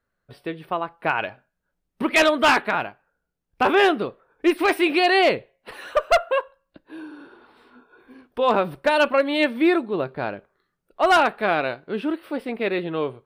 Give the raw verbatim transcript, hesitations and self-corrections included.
Você teve de falar, cara. Por que não dá, cara? Tá vendo? Isso foi sem querer! Porra, cara, pra mim é vírgula, cara. Olha lá, cara. Eu juro que foi sem querer de novo.